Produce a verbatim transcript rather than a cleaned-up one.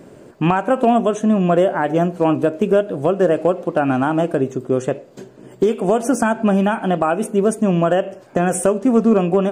માત્ર ત્રણ વર્ષની ઉંમરે આર્યન ત્રણ વ્યક્તિગત વર્લ્ડ રેકોર્ડ પોતાના નામે કરી ચૂક્યો છે. એક વર્ષ સાત મહિના અને બાવીસ દિવસની ઉંમરે તેણે સૌથી વધુ રંગોને